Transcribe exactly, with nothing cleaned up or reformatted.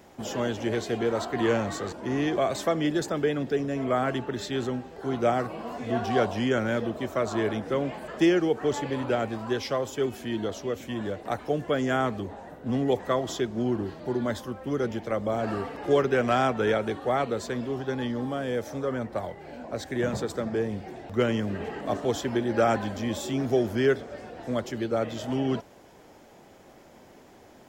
Condições de receber as crianças. E as famílias também não têm nem lar e precisam cuidar do dia a dia, né, do que fazer. Então, ter a possibilidade de deixar o seu filho, a sua filha, acompanhado num local seguro, por uma estrutura de trabalho coordenada e adequada, sem dúvida nenhuma, é fundamental. As crianças também ganham a possibilidade de se envolver com atividades lúdicas.